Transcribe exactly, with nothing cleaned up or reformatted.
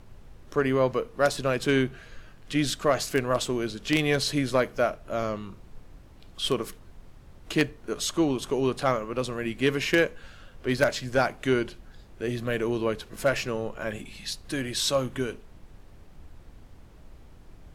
pretty well, but Rasta ninety-two, Jesus Christ, Finn Russell is a genius. He's like that um, sort of kid at school that's got all the talent but doesn't really give a shit, but he's actually that good that he's made it all the way to professional, and he, he's dude he's so good.